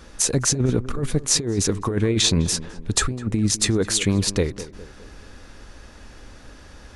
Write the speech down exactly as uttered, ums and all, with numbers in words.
exhibit a perfect series of gradations between these two extreme states.